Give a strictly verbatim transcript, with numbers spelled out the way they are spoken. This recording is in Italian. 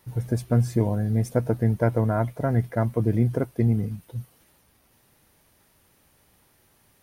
Da questa espansione ne è stata tentata un'altra nel campo dell'intrattenimento.